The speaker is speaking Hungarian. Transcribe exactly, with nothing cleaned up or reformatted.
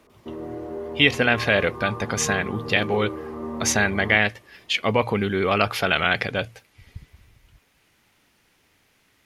Hirtelen felröppentek a szán útjából, a szán megállt, s a bakon ülő alak felemelkedett.